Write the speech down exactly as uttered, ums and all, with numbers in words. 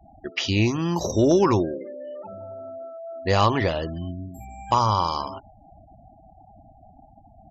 平葫芦，良人罢。